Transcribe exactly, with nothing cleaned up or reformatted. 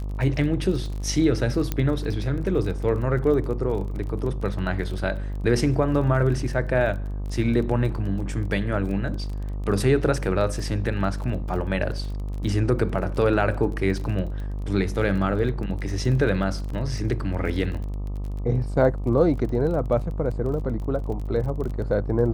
Hay, hay muchos, sí, o sea, esos spin-offs, especialmente los de Thor, no recuerdo de qué, otro, de qué otros personajes, o sea, de vez en cuando Marvel sí saca, sí le pone como mucho empeño a algunas, pero sí hay otras que de verdad se sienten más como palomeras, y siento que para todo el arco que es como pues, la historia de Marvel, como que se siente de más, ¿no? Se siente como relleno. Exacto, ¿no? Y que tienen las bases para hacer una película compleja porque, o sea, tienen